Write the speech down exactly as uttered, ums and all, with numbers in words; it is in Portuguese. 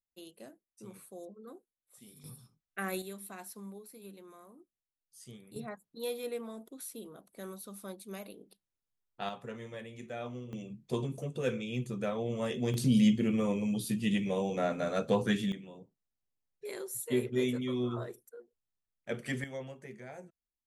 manteiga no Sim, forno. sim, Aí eu faço um mousse de limão e sim. raspinha de limão por cima, porque eu não sou fã de merengue. Ah, para mim o merengue dá um todo um complemento, dá um, um equilíbrio no, no mousse de limão, na, na, na torta de limão. Eu Porque sei, mas eu vem não o, gosto. é porque vem o amanteigado.